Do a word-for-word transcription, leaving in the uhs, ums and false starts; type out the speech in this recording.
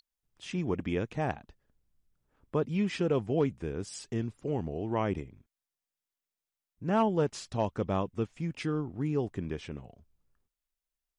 She would be a cat. But you should avoid this in formal writing. Now let's talk about the future real conditional.